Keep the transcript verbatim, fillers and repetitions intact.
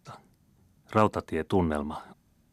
Rautatietunnelma